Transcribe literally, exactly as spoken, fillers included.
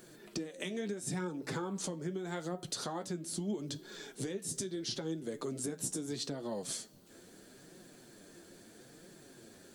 Der Engel des Herrn kam vom Himmel herab, trat hinzu und wälzte den Stein weg und setzte sich darauf.